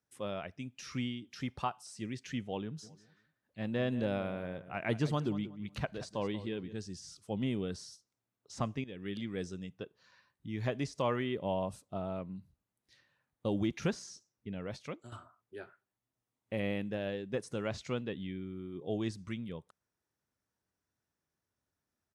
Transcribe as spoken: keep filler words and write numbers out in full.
uh, I think, three three parts series, three volumes. And then uh, I, I just want to re recap that story here because it's, for me, it was something that really resonated. You had this story of um, a waitress in a restaurant. Uh, yeah. And uh, that's the restaurant that you always bring your